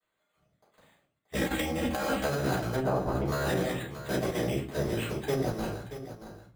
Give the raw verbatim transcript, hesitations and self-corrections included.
El fin está basada en las novelas homónimas de Ernest Hemingway y su tía llamada.